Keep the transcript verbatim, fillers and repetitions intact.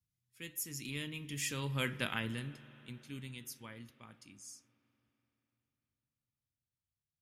Fritz is yearning to show her the island, including its wild parties.